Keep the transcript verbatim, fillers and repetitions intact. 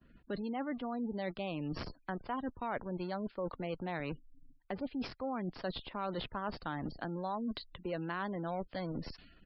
but he never joined in their games, and sat apart when the young folk made merry, as if he scorned such childish pastimes, and longed to be a man in all things.